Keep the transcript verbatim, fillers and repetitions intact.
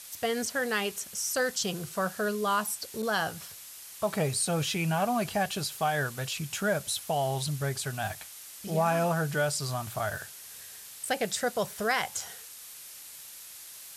spends her nights searching for her lost love. Okay, so she not only catches fire, but she trips, falls, and breaks her neck yeah. while her dress is on fire. It's like a triple threat.